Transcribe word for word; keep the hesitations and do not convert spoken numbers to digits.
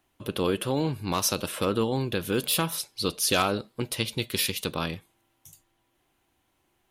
Bedeutung maß er der Förderung der Wirtschafts-, Sozial- und Technikgeschichte bei.